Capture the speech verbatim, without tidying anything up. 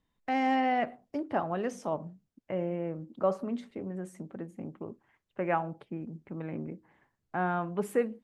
É, então, olha só, é, gosto muito de filmes assim, por exemplo, vou pegar um que, que eu me lembre. Ah, você